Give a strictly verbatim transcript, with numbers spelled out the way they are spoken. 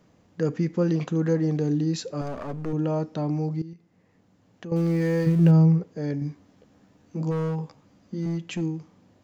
The people included in the list are Abdullah Tarmugi, Tung Yue Nang and Goh Ee Choo.